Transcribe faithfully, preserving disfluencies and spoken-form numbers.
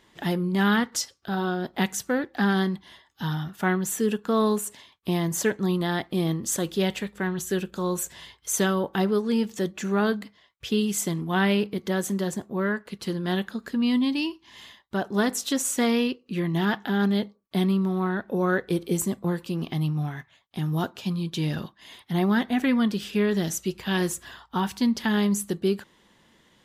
I'm not an expert on uh, pharmaceuticals, and certainly not in psychiatric pharmaceuticals. So I will leave the drug piece and why it does and doesn't work to the medical community. But let's just say you're not on it anymore, or it isn't working anymore. And what can you do? And I want everyone to hear this, because oftentimes the big